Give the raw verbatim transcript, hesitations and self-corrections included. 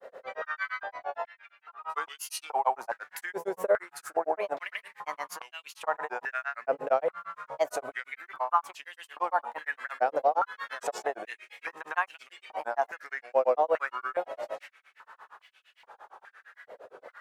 What was that? two thirty to four in the morning, and then so we started at um, nine, and so we volunteers around the clock, and so we did midnight, all the way through.